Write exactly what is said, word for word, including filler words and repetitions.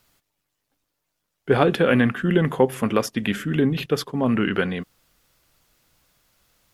Behalte einen kühlen Kopf und lass die Gefühle nicht das Kommando übernehmen.